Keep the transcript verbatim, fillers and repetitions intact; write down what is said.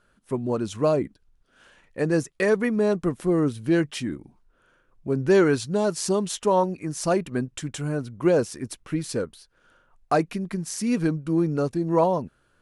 from what is right. And as every man prefers virtue, when there is not some strong incitement to transgress its precepts, I can conceive him doing nothing wrong.